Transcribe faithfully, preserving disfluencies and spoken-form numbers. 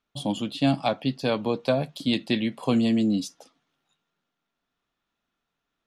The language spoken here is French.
son soutien à Peter Botha qui est élu Premier ministre.